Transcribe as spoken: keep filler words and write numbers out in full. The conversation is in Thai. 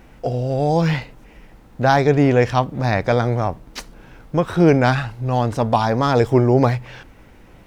โอ้ยได้ก็ดีเลยครับแหมกำลังแบบเมื่อคืนนะนอนสบายมากเลยคุณรู้ไหม